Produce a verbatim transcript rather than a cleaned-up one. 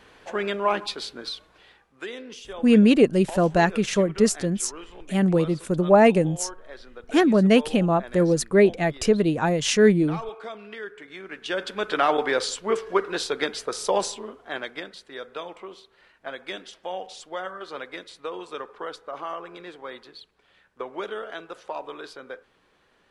In righteousness. Then shall we immediately fell back a short distance and waited for the wagons. And when they came up, there was great activity, I assure you. I will come near to you to judgment, and I will be a swift witness against the sorcerer, and against the adulterers, and against false swearers, and against those that oppress the hireling in his wages, the widow and the fatherless, and the